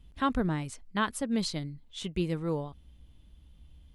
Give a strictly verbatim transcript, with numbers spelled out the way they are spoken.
Compromise, not submission, should be the rule.